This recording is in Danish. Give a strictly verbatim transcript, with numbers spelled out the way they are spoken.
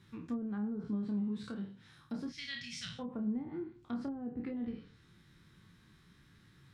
på en anderledes måde, som jeg husker det. Og så sætter de sig over for hinanden, og så begynder de